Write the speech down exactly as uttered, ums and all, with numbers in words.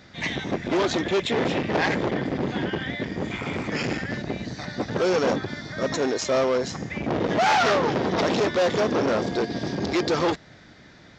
You want some pictures? Look at that. I'll turn it sideways. I can't back up enough to get the whole